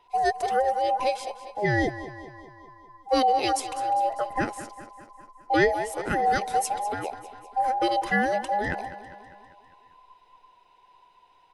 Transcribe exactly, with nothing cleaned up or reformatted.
is eternally impatient. Any answer to you from past. Why is it I'm not concerned about? You have been entirely too loud.